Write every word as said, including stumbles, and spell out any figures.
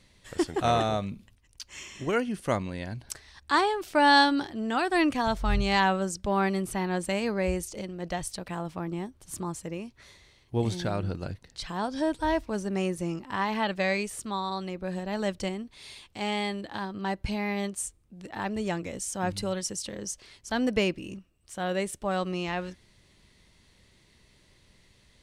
That's incredible. Um, where are you from, Leanne? I am from Northern California. I was born in San Jose, raised in Modesto, California. It's a small city. What was and childhood like? Childhood life was amazing. I had a very small neighborhood I lived in, and um, my parents, th- I'm the youngest, so I have mm-hmm. two older sisters. So I'm the baby. So they spoiled me. I was